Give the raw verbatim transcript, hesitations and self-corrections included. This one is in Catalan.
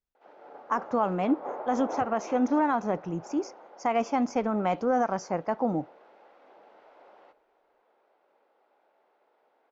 Actualment, les observacions durant els eclipsis segueixen sent un mètode de recerca comú.